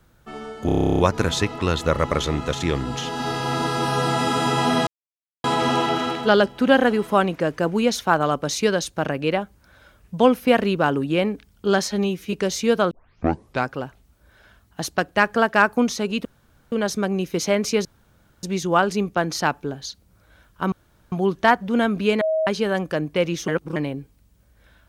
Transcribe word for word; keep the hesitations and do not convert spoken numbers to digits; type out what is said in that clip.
Quatre segles de representacions. La lectura radiofònica que avui es fa de la Passió d'Esparreguera vol fer arribar a l'oient la escenificació del espectacle. Espectacle que ha aconseguit unes magnificències visuals impensables, envoltat d'un ambient màgia d'encanteri sorprenent.